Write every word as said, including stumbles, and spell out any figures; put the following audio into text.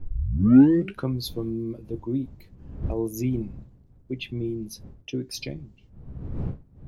It comes from the Greek "elzine", which means "to exchange".